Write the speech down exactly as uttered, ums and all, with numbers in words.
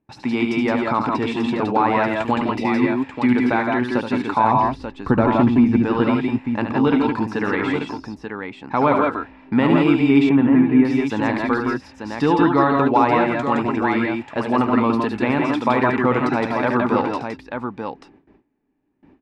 the A T F competition to the Y F twenty-two due to factors such as cost, production feasibility, and political considerations. However, many aviation enthusiasts and experts still regard the Y F twenty-three as one of the most advanced fighter prototypes ever built.